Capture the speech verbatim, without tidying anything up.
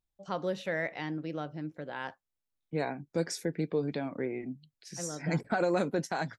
publisher, and we love him for that. Yeah, books for people who don't read. Just, I love that. I gotta love the tagline.